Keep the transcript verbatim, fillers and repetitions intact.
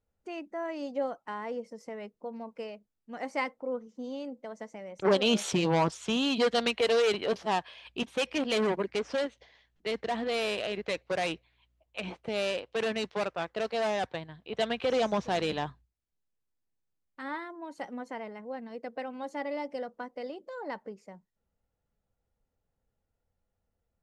y yo, ay, eso se ve como que, no, o sea, crujiente, o sea, se ve sabroso. Buenísimo, sí, yo también quiero ir, o sea, y sé que es lejos, porque eso es detrás de Airitec, por ahí, este, pero no importa, creo que vale la pena. Y también quiero ir a Sí. Mozzarella. Ah, moza- mozzarella es bueno, ¿viste? Pero mozzarella que los pastelitos o la pizza.